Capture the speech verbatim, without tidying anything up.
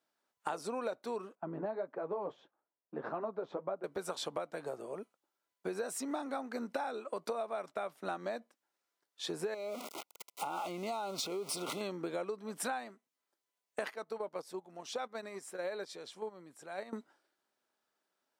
עזרו לטור המנהג הקדוש לכנות השבת בפסח שבת הגדול, וזה הסימן גם כן טל, אותו דבר תף למד, שזה העניין שהיו צריכים בגלות מצרים. איך כתוב בפסוק? מושב בני ישראל שישבו במצרים,